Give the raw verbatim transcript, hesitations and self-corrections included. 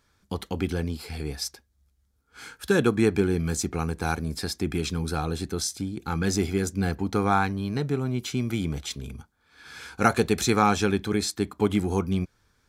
od obydlených hvězd. V té době byly meziplanetární cesty běžnou záležitostí a mezihvězdné putování nebylo ničím výjimečným. Rakety přivážely turisty k podivuhodným